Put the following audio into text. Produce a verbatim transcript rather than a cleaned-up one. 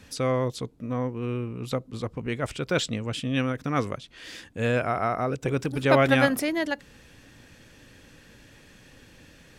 co, co no, zapobiegawcze też nie, właśnie nie wiem jak to nazwać, a, a, ale tego typu no, działania... Prewencyjne dla...